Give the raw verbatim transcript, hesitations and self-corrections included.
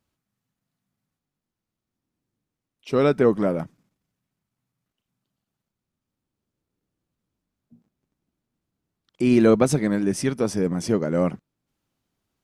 Yo la tengo clara. Y lo que pasa es que en el desierto hace demasiado calor.